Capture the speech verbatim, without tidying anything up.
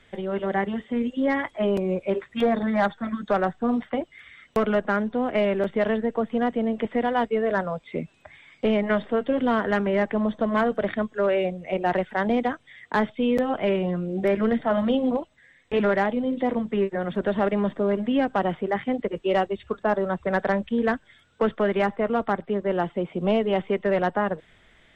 El horario sería eh, el cierre absoluto a las once, por lo tanto, eh, los cierres de cocina tienen que ser a las diez de la noche. Eh, nosotros la, la medida que hemos tomado, por ejemplo, en, en la refranera, ha sido eh, de lunes a domingo, el horario ininterrumpido. Nosotros abrimos todo el día para así la gente que quiera disfrutar de una cena tranquila, pues podría hacerlo a partir de las seis y media, siete de la tarde.